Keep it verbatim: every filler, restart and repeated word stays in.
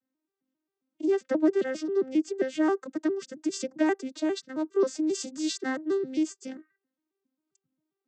Я с тобой дорожу, но мне тебя жалко, потому что ты всегда отвечаешь на вопросы, не сидишь на одном месте.